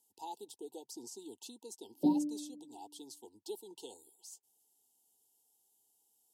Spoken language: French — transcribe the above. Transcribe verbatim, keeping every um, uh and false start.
package pickups, and see your cheapest and fastest shipping options from different carriers.